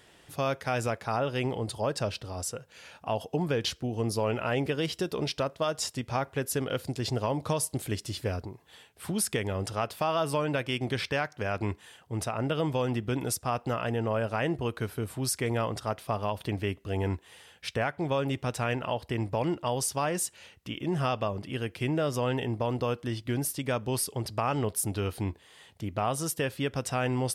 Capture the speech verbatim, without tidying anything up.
Kaiser-Karl-Ring und Reuterstraße. Auch Umweltspuren sollen eingerichtet und stadtweit die Parkplätze im öffentlichen Raum kostenpflichtig werden. Fußgänger und Radfahrer sollen dagegen gestärkt werden. Unter anderem wollen die Bündnispartner eine neue Rheinbrücke für Fußgänger und Radfahrer auf den Weg bringen. Stärken wollen die Parteien auch den Bonn-Ausweis. Die Inhaber und ihre Kinder sollen in Bonn deutlich günstiger Bus und Bahn nutzen dürfen. Die Basis der vier Parteien muss